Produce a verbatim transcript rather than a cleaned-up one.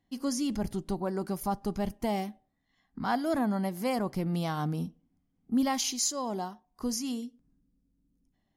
così per tutto quello che ho fatto per te? Ma allora non è vero che mi ami. Mi lasci sola, così?